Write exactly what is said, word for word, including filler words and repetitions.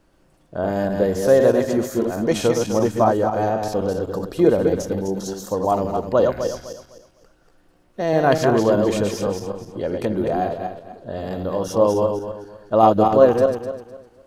And they say that if you feel ambitious, modify your app so that the computer makes the moves for one of the players. And I feel a little ambitious, so yeah, we can do that. And also uh, allow the player to